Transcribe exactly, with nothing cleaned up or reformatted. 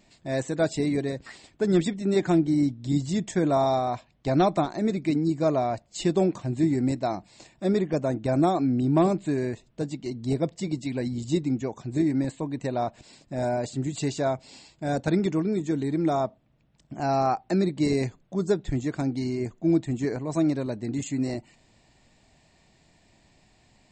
세다 제요레 또 님십디네 강기 기지 퇴라 캐나다 아메리카 니가라 체동 간주 유메다 아메리카다 캐나 미망즈 따지게 계급지기 지라 이지딩조 간주 유메 속에 텔라 심주 제샤 다른 게 돌리죠 레림라 아 아메리카 구접 튼지 강기 공무 튼지 로상이라 덴디슈네